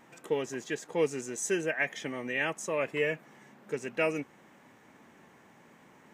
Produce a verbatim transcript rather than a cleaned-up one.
causes just causes a scissor action on the outside here, because it doesn't